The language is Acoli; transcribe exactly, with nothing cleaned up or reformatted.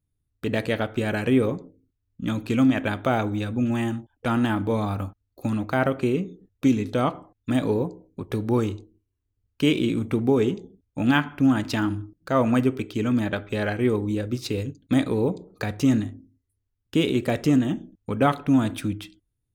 pi dakika pyera aryo nyo kilomita apar wiye abongwen tone aboro kun okato ki pilitok me o utoboi. Ki i utoboi ongak tung acam ka ongweco pi kilomita pyera aryo wiye abicel me o Katine. Ki i Katine odok tung acuc.